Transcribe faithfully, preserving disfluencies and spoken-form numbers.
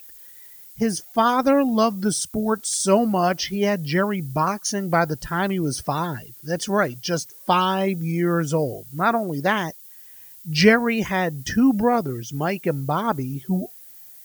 His father loved the sport so much, he had Jerry boxing by the time he was five. That's right, just five years old. Not only that, Jerry had two brothers, Mike and Bobby, who